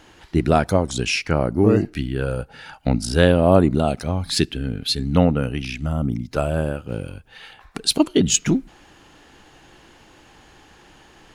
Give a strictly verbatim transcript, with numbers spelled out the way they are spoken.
des Blackhawks de Chicago, oui. puis euh, on disait, ah, les Blackhawks, c'est, un, c'est le nom d'un régiment militaire. Euh, c'est pas vrai du tout.